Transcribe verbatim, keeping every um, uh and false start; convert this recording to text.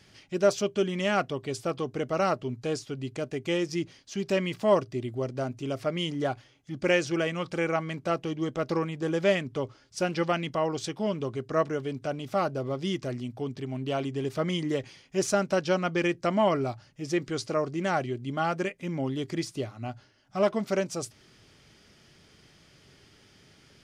ed ha sottolineato che è stato preparato un testo di catechesi sui temi forti riguardanti la famiglia. Il presule ha inoltre rammentato i due patroni dell'evento, San Giovanni Paolo secondo, che proprio vent'anni fa dava vita agli incontri mondiali delle famiglie, e Santa Gianna Beretta Molla, esempio straordinario di madre e moglie cristiana. Alla conferenza